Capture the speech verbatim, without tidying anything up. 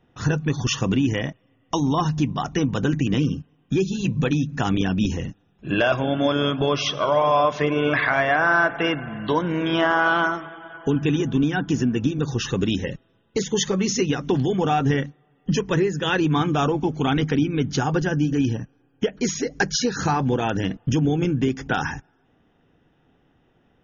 आखिरत में खुशखबरी है, अल्लाह की बातें बदलती नहीं, यही बड़ी कामयाबी है। लहुमुल बुश्रा फिल हयातिद दुनिया, उनके लिए दुनिया की जिंदगी में खुशखबरी है। इस खुशखबरी से या तो वो मुराद है जो परहेजगार ईमानदारों को कुरान करीम में जा बजा दी गई है, या इससे अच्छे ख्वाब मुराद हैं जो मोमिन देखता है।